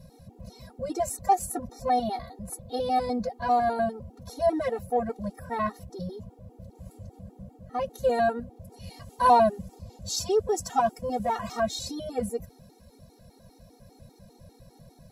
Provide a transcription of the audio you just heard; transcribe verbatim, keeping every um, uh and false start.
we discussed some plans, and um, Kim at Affordably Crafty, hi Kim, um, she was talking about how she is